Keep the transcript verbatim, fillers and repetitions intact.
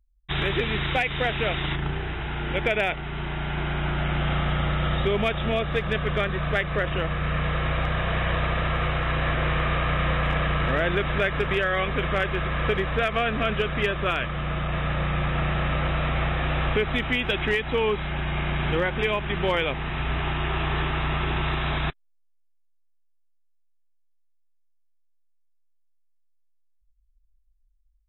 This is the spike pressure. Look at that. So much more significant, the spike pressure. Alright, looks like to be around thirty-five to the seven hundred P S I. fifty feet at three toes directly off the boiler.